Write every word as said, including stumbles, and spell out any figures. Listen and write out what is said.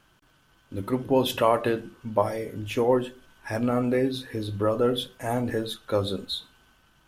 The group was started by Jorge Hernandez, his brothers, and his cousins.